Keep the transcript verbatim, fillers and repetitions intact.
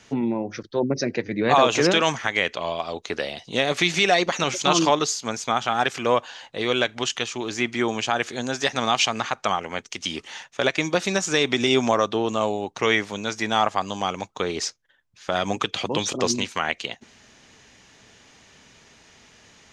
وشفتهم مثلا كفيديوهات اه او شفت كده. لهم حاجات اه او كده يعني يعني في في لعيبه احنا ما شفناش طبعا. خالص ما نسمعش عن عارف اللي هو يقول لك بوشكاش واوزيبيو ومش عارف ايه الناس دي احنا ما نعرفش عنها حتى معلومات كتير. فلكن بقى في ناس زي بيليه ومارادونا وكرويف والناس دي نعرف عنهم معلومات كويسه. فممكن تحطهم في بص انا التصنيف معاك يعني.